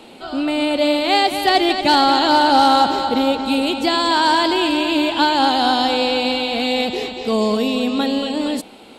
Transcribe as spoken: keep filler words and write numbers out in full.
मेरे सरकार की जाली आए कोई मन